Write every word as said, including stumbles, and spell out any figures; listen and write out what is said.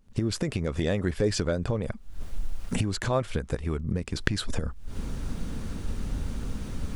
He was thinking of the angry face of Antonia. He was confident that he would make his peace with her.